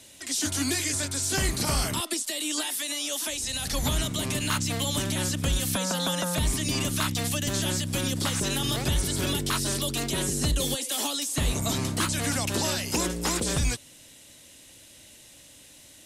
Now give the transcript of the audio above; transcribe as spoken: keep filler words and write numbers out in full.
I can shoot two niggas at the same time. I'll be steady laughing in your face, and I can run up like a Nazi, blowing gas up in your face. I'm running faster, need a vacuum for the trash up in your place. And I'm a bastard, spend my cash and smoking gases, it'll waste. I hardly say, uh, bitch, I do not play.